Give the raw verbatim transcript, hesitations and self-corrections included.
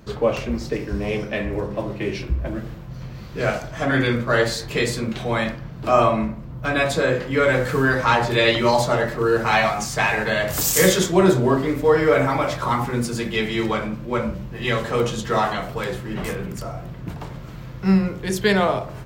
Question, state your name and your publication. Henry? Yeah, Henry Price, case in point. Um, Aneta, you had a career high today. You also had a career high on Saturday. It's just what is working for you, and how much confidence does it give you when, when you know, coach is drawing up plays for you to get it inside? Mm, it's been a